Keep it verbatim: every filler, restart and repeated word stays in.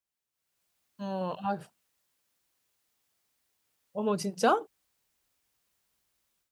어 아휴. 어머 진짜?